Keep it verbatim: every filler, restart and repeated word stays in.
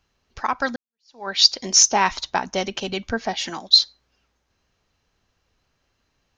Properly resourced and staffed by dedicated professionals.